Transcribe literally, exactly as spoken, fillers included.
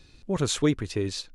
What a sweep it is.